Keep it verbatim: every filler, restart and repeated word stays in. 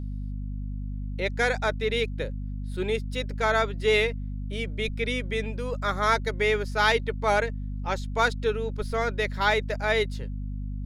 एकर अतिरिक्त, सुनिश्चित करब जे ई बिक्री बिन्दु अहाँक वेबसाइटपर स्पष्ट रूपसँ देखाइत अछि।